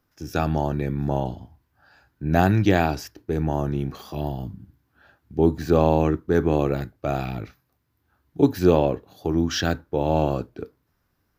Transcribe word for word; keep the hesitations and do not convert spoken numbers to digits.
زمان ما، ننگ است بمانیم خام. بگذار ببارد برف، بگذار خروشد باد.